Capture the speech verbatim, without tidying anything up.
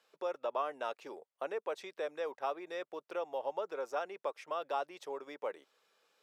પર દબાણ નાખ્યું અને પછી તેમને ઉઠાવીને પુત્ર મોહમ્મદ રઝાની પક્ષમાં ગાદી છોડવી પડી.